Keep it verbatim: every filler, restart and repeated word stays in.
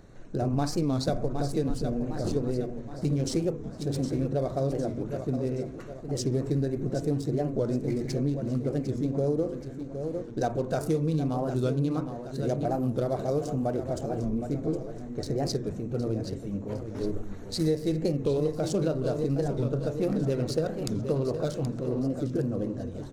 La máxima aportación es en el caso de Tiñosillo, sesenta y uno trabajadores, la aportación de, de subvención de Diputación serían cuarenta y ocho mil quinientos veinticinco euros. La aportación mínima o ayuda mínima sería para un trabajador, son varios casos de los municipios, que serían setecientos noventa y cinco euros. Es decir, que en todos los casos la duración de la contratación deben ser, en todos los casos, en todos los municipios, noventa días.